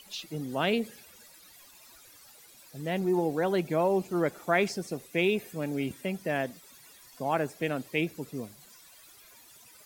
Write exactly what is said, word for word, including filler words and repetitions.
in life. And then we will really go through a crisis of faith when we think that God has been unfaithful to us.